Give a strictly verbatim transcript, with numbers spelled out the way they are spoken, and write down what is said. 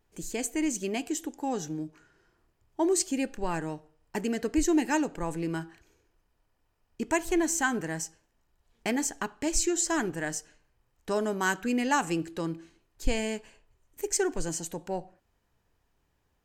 τυχέστερες γυναίκες του κόσμου. Όμως, κύριε Πουαρό, αντιμετωπίζω μεγάλο πρόβλημα. Υπάρχει ένας άνδρας, ένας απέσιος άνδρας. Το όνομά του είναι Λάβινγκτον και δεν ξέρω πώς να σας το πω.